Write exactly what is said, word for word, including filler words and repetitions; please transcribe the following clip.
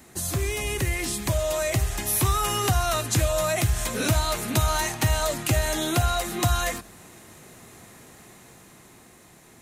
Swedish boy, full of joy, love my elk and love my